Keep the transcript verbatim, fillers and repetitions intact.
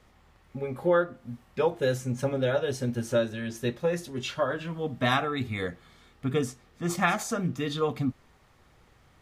when Korg built this and some of their other synthesizers, they placed a rechargeable battery here because this has some digital comp